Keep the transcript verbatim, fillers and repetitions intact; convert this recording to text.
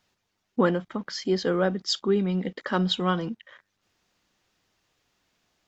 When a fox hears a rabbit screaming, it comes running.